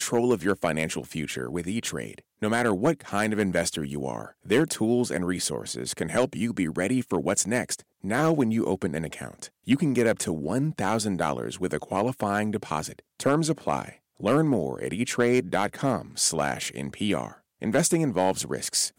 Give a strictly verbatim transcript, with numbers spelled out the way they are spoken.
control of your financial future with E-Trade. No matter what kind of investor you are, their tools and resources can help you be ready for what's next. Now, when you open an account, you can get up to one thousand dollars with a qualifying deposit. Terms apply. Learn more at etrade.com slash NPR. Investing involves risks.